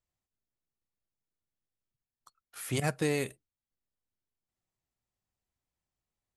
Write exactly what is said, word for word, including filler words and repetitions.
Fíjate,